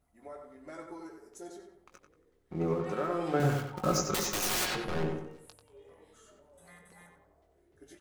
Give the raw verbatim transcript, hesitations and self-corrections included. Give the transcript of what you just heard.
You want to be medical attention? Мелодрамы, остросюжетные.